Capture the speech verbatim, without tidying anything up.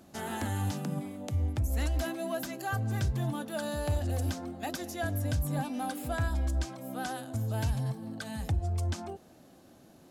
Sengami wasika pipi modwe mechichi atiti ama fa fa fa